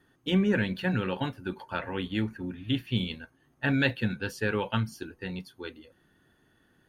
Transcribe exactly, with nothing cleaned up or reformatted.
Imiren kan ulɣent deg uqerruy-iw twellifin am wakken d asaru amsel tani ttwaliɣ.